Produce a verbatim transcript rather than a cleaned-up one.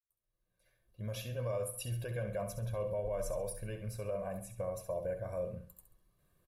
Die Maschine war als Tiefdecker in Ganzmetall-Bauweise ausgelegt und soll ein einziehbares Fahrwerk erhalten.